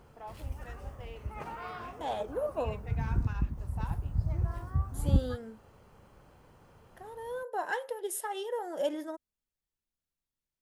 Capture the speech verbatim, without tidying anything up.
própria empresa deles. É, não vou pegar a marca, sabe? Sim. Caramba. Ah, então eles saíram, eles não